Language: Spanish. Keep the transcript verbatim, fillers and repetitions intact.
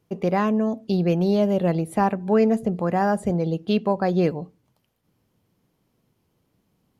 veterano y venía de realizar buenas temporadas en el equipo gallego.